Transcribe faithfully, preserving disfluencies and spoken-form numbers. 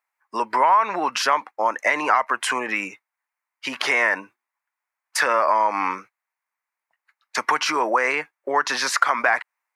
LeBron will jump on any opportunity he can to um to put you away or to just come back